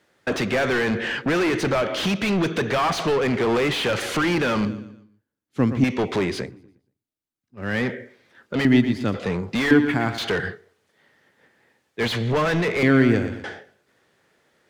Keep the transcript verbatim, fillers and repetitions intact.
together, and really it's about keeping with the gospel in Galatia, freedom from people-pleasing. All right? Let me read you something. Dear pastor, there's one area